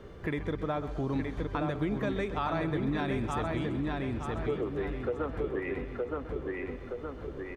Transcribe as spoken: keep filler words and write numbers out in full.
கிடைத்திருப்பதாக கூறும் அந்த விண்கல்லை ஆராய்ந்த விஞ்ஞானியின் சேர்க்கை விஞ்ஞானியின் சேர்க்கை